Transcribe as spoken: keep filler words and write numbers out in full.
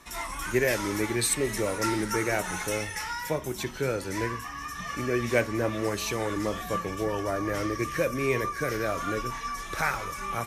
Get at me, nigga. This Snoop Dogg. I'm in the Big Apple, cuz. Fuck with your cousin, nigga. You know you got the number one show in the motherfucking world right now, nigga. Cut me in and cut it out, nigga. Power. I